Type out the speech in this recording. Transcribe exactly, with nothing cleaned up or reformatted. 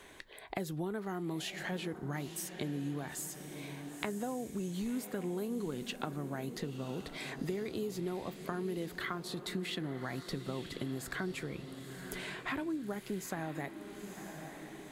as one of our most treasured rights in the U S. And though we use the language of a right to vote, there is no affirmative constitutional right to vote in this country. How do we reconcile that